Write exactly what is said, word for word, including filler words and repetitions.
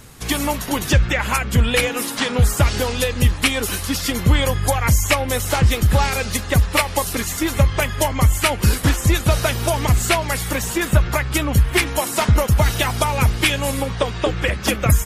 Que não podia ter rádio, leram, que não sabem ler me viram, distinguir o coração, mensagem clara de que a tropa precisa da informação, precisa da informação, mas precisa pra que no fim possa provar que a bala fino não tão tão perdida.